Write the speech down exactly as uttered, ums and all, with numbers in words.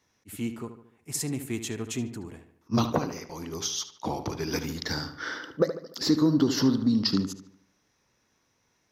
Fico e se ne fecero cinture. Ma qual è poi lo scopo della vita? Beh, secondo Suor Vincenzi